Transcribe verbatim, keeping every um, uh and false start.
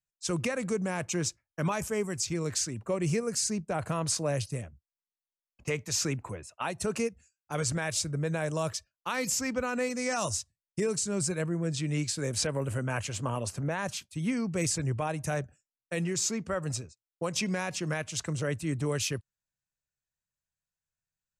So get a good mattress, and my favorite's Helix Sleep. Go to helixsleep.com slash Dan. Take the sleep quiz. I took it. I was matched to the Midnight Lux. I ain't sleeping on anything else. Helix knows that everyone's unique, so they have several different mattress models to match to you based on your body type and your sleep preferences. Once you match, your mattress comes right to your doorstep.